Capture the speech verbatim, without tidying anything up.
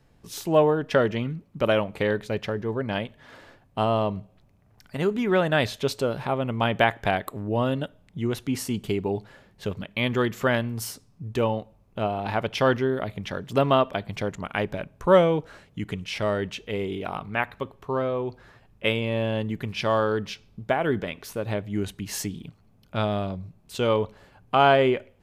slower charging, but I don't care because I charge overnight. Um, and it would be really nice just to have in my backpack one U S B C cable. So if my Android friends don't uh, have a charger, I can charge them up. I can charge my iPad Pro. You can charge a uh, MacBook Pro, and you can charge battery banks that have U S B C. Um, so I